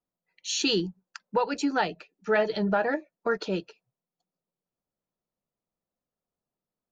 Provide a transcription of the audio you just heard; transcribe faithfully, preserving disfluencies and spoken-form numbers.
She: What would you like, bread and butter or cake?